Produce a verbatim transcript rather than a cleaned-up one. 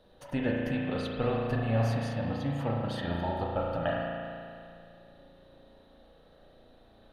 directives per obtenir els sistemes d'informació del departament.